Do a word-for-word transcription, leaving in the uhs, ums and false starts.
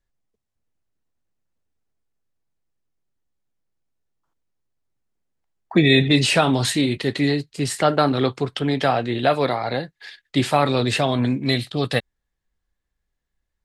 Quindi diciamo sì, che ti, ti sta dando l'opportunità di lavorare, di farlo diciamo nel nel tuo tempo